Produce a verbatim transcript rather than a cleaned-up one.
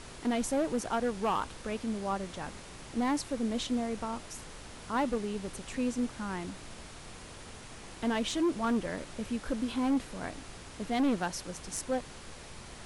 and I say it was utter rot breaking the water jug. And as for the missionary box, I believe it's a treason crime. And I shouldn't wonder if you could be hanged for it, if any of us was to split